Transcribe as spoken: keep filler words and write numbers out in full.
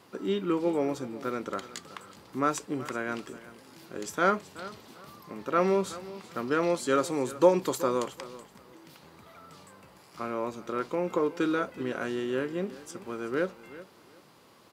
Y luego vamos a intentar entrar. Más infragante. Ahí está. Entramos, cambiamos y ahora somos Don Tostador. Ahora vamos a entrar con cautela. Mira, ahí hay alguien, se puede ver.